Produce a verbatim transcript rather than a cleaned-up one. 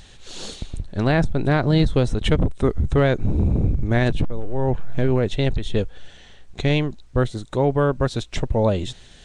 And last but not least was the triple th threat match for the World Heavyweight Championship. Kane versus Goldberg versus Triple H.